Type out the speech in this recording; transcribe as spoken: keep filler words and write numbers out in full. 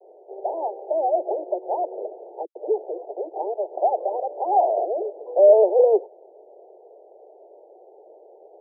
Downstairs, Lisa Crosby, and you seem to be trying to spread down a power, eh? Oh, hello.